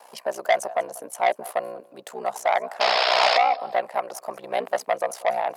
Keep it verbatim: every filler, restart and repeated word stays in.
nicht mehr so ganz, ob man das in Zeiten von MeToo noch sagen kann, aber, und dann kam das Kompliment, was man sonst vorher einfach